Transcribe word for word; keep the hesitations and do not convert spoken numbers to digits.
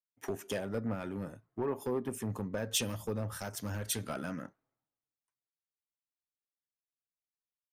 پف کردت معلومه. برو خودتو فیلم کن بچه، من خودم ختم هرچی قلمم.